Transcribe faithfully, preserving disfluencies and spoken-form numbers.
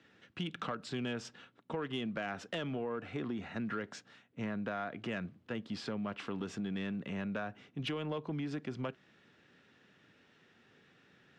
Pete Kartsounis, Corrigan Bass, M. Ward, Haley Hendricks, and uh, again, thank you so much for listening in and uh, enjoying local music as much.